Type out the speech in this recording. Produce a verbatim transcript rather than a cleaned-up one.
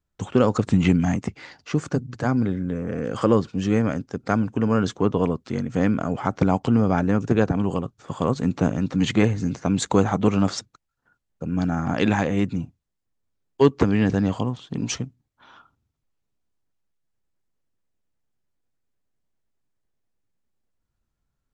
دكتور او كابتن جيم عادي. شفتك بتعمل ال- خلاص مش جاي، ما انت بتعمل كل مره السكواد غلط يعني فاهم، او حتى لو كل ما بعلمك ترجع تعمله غلط، فخلاص انت انت مش جاهز، انت تعمل سكواد هتضر نفسك. طب ما انا ايه اللي هيأيدني؟ خد تمرينه تانية خلاص، ايه المشكله؟